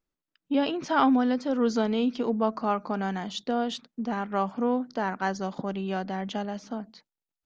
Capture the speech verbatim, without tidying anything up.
یا این تعاملات روزانه‌ای که او با کارکنانش داشت، در راهرو، در غذاخوری یا در جلسات.